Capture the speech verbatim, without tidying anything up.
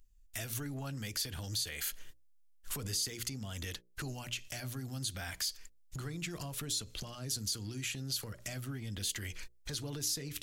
Everyone makes it home safe. For the safety-minded who watch everyone's backs, Grainger offers supplies and solutions for every industry, as well as safety